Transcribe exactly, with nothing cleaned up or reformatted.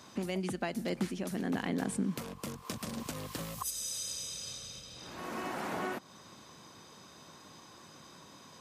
wenn diese beiden Welten sich aufeinander einlassen.